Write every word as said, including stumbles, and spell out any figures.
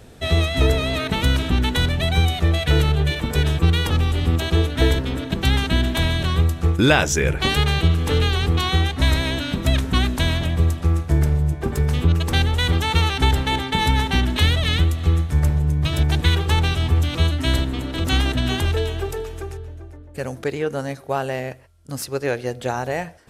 Laser. Era un periodo nel quale non si poteva viaggiare,